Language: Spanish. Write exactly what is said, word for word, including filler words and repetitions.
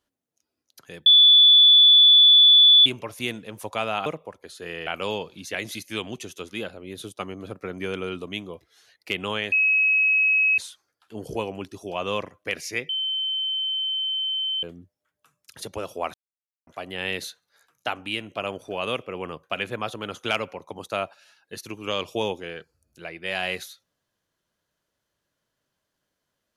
eh, cien por ciento enfocada porque se aclaró y se ha insistido mucho estos días. A mí eso también me sorprendió de lo del domingo, que no es un juego multijugador per se. Eh, se puede jugar. La campaña es también para un jugador, pero bueno, parece más o menos claro por cómo está estructurado el juego que la idea es